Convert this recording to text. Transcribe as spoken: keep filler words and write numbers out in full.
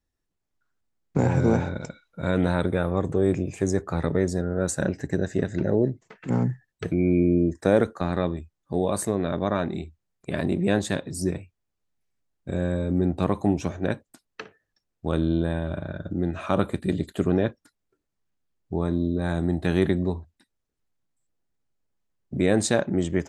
واحد واحد. آه انا هرجع برضو ايه للفيزياء الكهربائية زي ما انا سألت كده فيها في الاول. اه. التيار الكهربي هو اصلا عبارة عن ايه؟ يعني بينشأ ازاي؟ آه من تراكم شحنات، ولا من حركة الكترونات، ولا من تغيير الجهد؟ بينشأ مش